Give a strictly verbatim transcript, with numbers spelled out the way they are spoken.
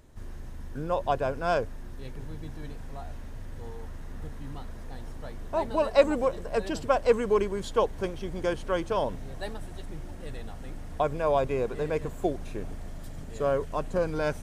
Not, I don't know. Yeah, because we've been doing it for like for a good few months, going straight. Oh, well, everybody, just, just about everybody we've stopped thinks you can go straight on. Yeah, they must have just been put in, I think. I've no idea, but yeah, they make yeah. a fortune. Yeah. So I'd turn left,